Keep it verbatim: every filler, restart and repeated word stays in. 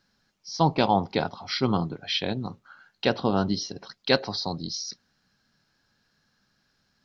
cent quarante-quatre chemin de la Chaîne, quatre-vingt-dix-sept, quatre cent dix,